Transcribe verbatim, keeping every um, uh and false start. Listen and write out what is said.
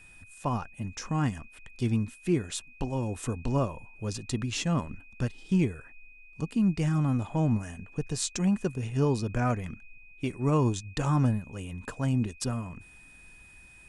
fought and triumphed, giving fierce blow for blow, was it to be shown. But here, looking down on the homeland, with the strength of the hills about him, it rose dominantly and claimed its own.